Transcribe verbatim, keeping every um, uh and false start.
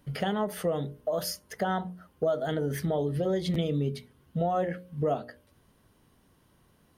A canal from Oostkamp was another small village named Moerbeke.